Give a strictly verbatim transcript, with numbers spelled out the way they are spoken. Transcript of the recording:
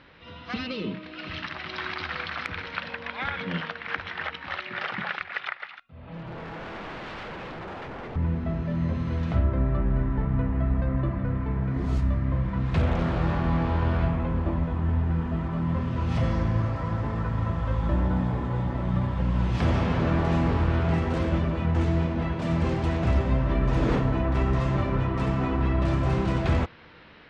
Sini.